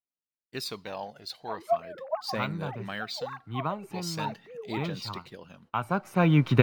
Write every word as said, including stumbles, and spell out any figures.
Isobel is horrified, saying that Meyerson にばん will 線の send 電 agents 車 to は kill him. 浅草行きで